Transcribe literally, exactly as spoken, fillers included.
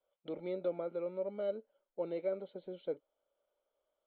durmiendo más de lo normal o negándose a hacer sus actividades.